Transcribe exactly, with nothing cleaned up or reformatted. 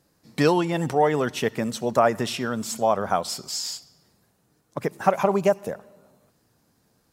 billion broiler chickens will die this year in slaughterhouses. Okay, how, how do we get there?